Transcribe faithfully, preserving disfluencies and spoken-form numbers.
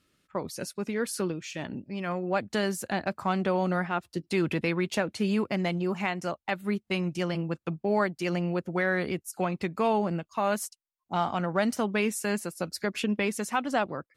process with your solution? You know, what does a, a condo owner have to do? Do they reach out to you and then you handle everything dealing with the board, dealing with where it's going to go and the cost uh, on a rental basis, a subscription basis? How does that work?